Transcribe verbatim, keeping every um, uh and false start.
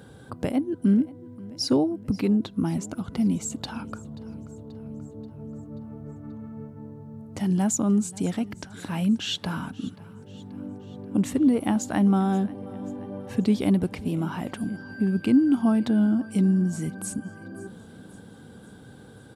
beenden, so beginnt meist auch der nächste Tag. Dann lass uns direkt rein starten und finde erst einmal für dich eine bequeme Haltung. Wir beginnen heute im Sitzen.